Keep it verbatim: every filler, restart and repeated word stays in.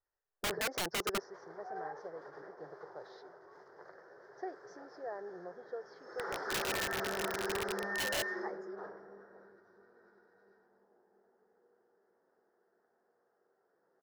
我很想做这个事情，但是马来西亚的语言一点都不合适。所以新西兰你们会说去做的采集。